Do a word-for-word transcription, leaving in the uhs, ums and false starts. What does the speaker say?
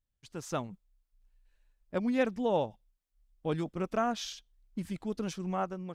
estação. A mulher de Ló olhou para trás e ficou transformada numa